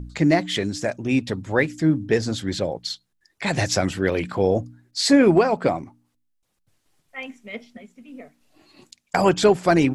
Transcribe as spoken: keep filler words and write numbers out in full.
connections that lead to breakthrough business results. God, that sounds really cool. Sue, welcome. Thanks, Mitch. Nice to be here. Oh, it's so funny.